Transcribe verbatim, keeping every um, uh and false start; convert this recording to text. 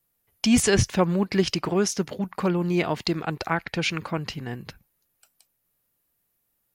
Dies ist vermutlich die größte Brutkolonie auf dem antarktischen Kontinent.